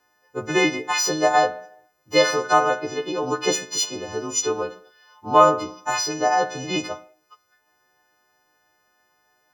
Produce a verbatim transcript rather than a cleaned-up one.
بلادي أحسن لاعب داخل القارة الإفريقية هو كشف التشكيلة هذا واش تا والو. ماندي أحسن لاعب في الليغا.